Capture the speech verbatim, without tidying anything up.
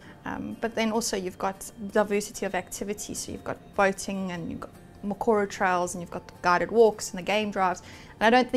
Um, but then also you've got diversity of activities, so you've got boating and you've got Mokoro trails and you've got the guided walks and the game drives. And I don't think